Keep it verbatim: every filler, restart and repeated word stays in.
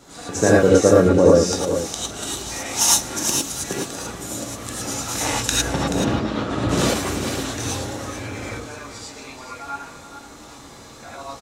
Snap it up in place.